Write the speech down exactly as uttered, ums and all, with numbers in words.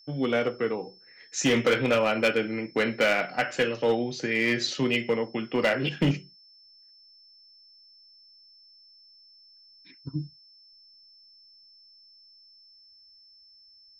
popular, pero siempre es una banda, teniendo en cuenta Axl Rose es un icono cultural.